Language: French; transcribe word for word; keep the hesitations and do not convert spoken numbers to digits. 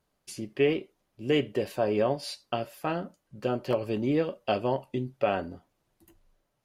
Anticiper les défaillances afin d'intervenir avant une panne.